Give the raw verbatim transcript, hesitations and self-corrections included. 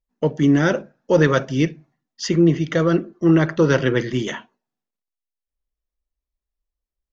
Opinar o debatir significaban un acto de rebeldía.